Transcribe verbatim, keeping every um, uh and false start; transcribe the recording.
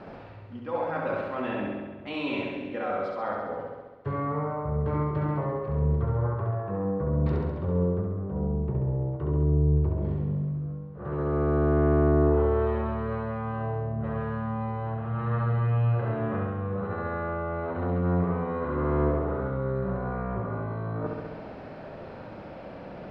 you don't have that front end and you get out of a spiral chord.